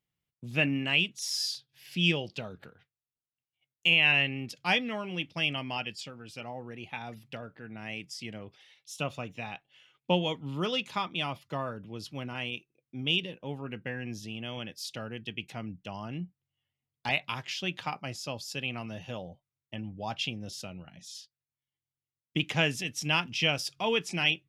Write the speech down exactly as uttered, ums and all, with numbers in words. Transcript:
the nights feel darker. And I'm normally playing on modded servers that already have darker nights, you know, stuff like that. But what really caught me off guard was when I made it over to Baron Zeno and it started to become dawn, I actually caught myself sitting on the hill and watching the sunrise. Because it's not just, oh, it's night,